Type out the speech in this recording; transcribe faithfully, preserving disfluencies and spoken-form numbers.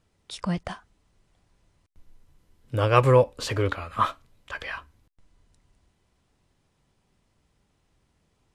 聞こえた。長風呂してくるからな、拓也。